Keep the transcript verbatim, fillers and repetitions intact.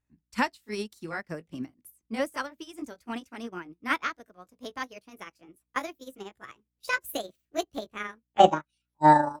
Touch-free Q R code payments. No seller fees until twenty twenty-one. Not applicable to PayPal here transactions. Other fees may apply. Shop safe with PayPal. PayPal. Uh...